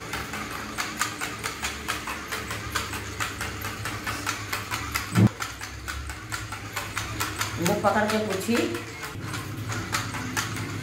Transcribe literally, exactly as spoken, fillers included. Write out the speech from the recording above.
मुंह पकड़ के पूछी